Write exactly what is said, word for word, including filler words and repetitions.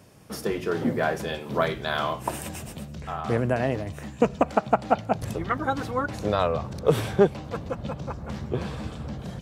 What stage are you guys in right now? Uh, we haven't done anything. Do you remember how this works? Not at all.